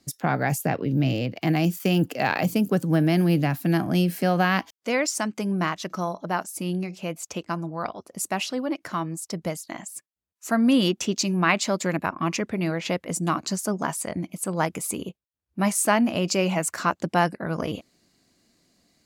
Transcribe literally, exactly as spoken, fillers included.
progress that we've made. And I think, uh, I think with women, we definitely feel that. There's something magical about seeing your kids take on the world, especially when it comes to business. For me, teaching my children about entrepreneurship is not just a lesson, it's a legacy. My son, A J, has caught the bug early.